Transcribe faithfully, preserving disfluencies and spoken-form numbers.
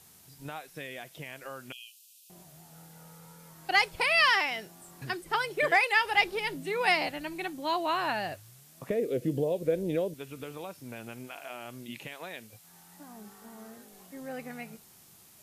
not say I can or no. But I can't! I'm telling you right now that I can't do it, and I'm gonna blow up. Okay, if you blow up, then, you know, there's a, there's a lesson then, and um, you can't land. Oh, God. You're really gonna make